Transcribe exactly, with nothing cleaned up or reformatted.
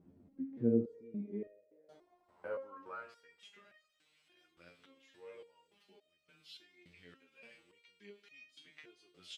because he is everlasting strength. And that goes right along with what we've been singing here today. We can be at peace because of the strength